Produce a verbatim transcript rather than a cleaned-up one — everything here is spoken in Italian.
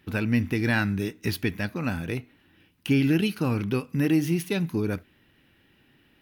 talmente grande e spettacolare che il ricordo ne resiste ancora.